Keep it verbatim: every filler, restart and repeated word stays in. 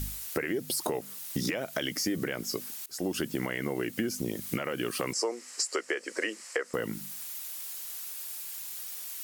Привет, Псков! Я Алексей Брянцев. Слушайте мои новые песни на радио Шансон сто пять и три эф эм.